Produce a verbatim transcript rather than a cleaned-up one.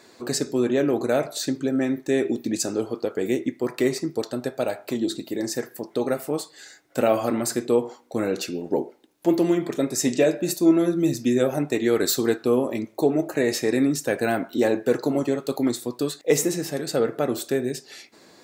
que se podría lograr simplemente utilizando el J P G y por qué es importante para aquellos que quieren ser fotógrafos trabajar más que todo con el archivo RAW. Punto muy importante, si ya has visto uno de mis videos anteriores, sobre todo en cómo crecer en Instagram y al ver cómo yo toco mis fotos, es necesario saber para ustedes